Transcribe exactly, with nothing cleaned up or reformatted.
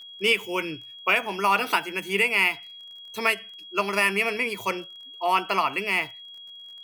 นี่คุณปล่อยให้ผมรอตั้งสามสิบนาทีได้ไงทำไมโรงแรมนี้มันไม่มีคนออนตลอดหรือไง